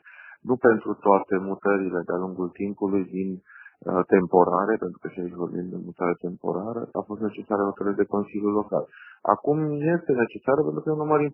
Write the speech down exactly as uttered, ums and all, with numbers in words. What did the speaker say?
nu pentru toate mutările de-a lungul timpului din uh, temporare, pentru că și aici vorbim de mutare temporară, a fost necesară hotărâre de Consiliul Local. Acum este necesară pentru că e un număr